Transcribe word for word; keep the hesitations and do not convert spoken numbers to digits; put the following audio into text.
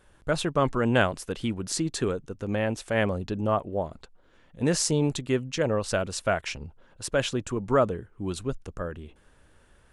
Professor Bumper announced that he would see to it that the man's family did not want, and this seemed to give general satisfaction, especially to a brother who was with the party.